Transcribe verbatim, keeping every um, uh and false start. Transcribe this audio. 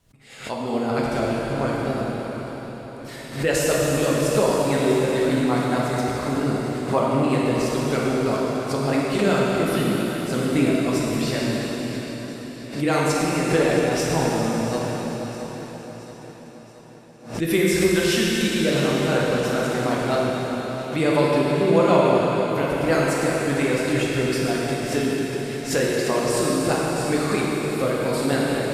Av några aktörer på marknaden. Dessa bolag ska enligt Energimarknadsinspektionen vara medelstora bolag som har en grön profil som en del av sin försäljning. Granskningen beräknas ta månader. Det finns hundratjugo elhandlare på den svenska marknaden. Vi har valt ut några av dem för att granska hur deras ursprungsmärkning ser ut, säger Sara Sundberg som är chef för konsumenter.